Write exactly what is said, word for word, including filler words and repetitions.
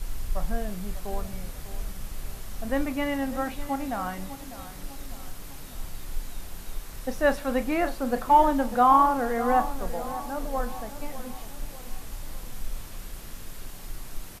for whom he foreknew. And then beginning in verse twenty-nine, it says, for the gifts of the calling of God are irrefutable. In other words, they can't be